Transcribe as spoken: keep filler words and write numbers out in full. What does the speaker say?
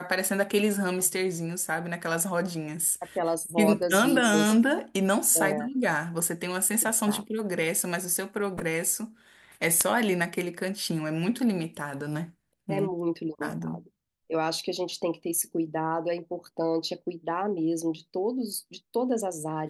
parecendo aqueles hamsterzinhos, sabe? Naquelas rodinhas. Aquelas Que rodas anda, gigantes. anda e não sai do É, lugar. Você tem uma sensação de exato. progresso, mas o seu progresso é só ali naquele cantinho. É muito limitado, né? É Muito muito limitado. limitado. Eu acho que a gente tem que ter esse cuidado, é importante, é cuidar mesmo de todos, de todas as áreas.